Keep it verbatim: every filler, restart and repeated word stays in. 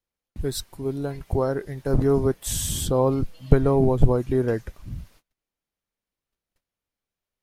His Quill and Quire interview with Saul Bellow was widely read.